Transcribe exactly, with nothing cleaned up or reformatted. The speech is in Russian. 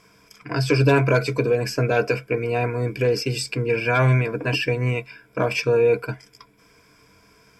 Мы осуждаем практику двойных стандартов, применяемую империалистическими державами в отношении прав человека.